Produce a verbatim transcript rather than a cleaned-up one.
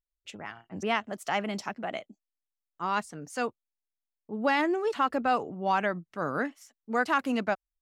around. Yeah, let's dive in and talk about it. Awesome. So when we talk about water birth, we're talking about